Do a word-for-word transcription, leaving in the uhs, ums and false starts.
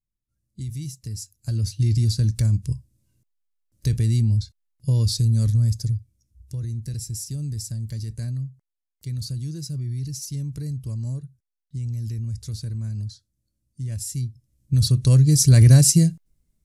y vistes a los lirios del campo. Te pedimos, oh Señor nuestro, por intercesión de San Cayetano, que nos ayudes a vivir siempre en tu amor y en el de nuestros hermanos, y así nos otorgues la gracia